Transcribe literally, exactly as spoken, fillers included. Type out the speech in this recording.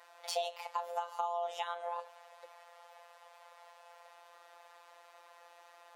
critique of the whole genre.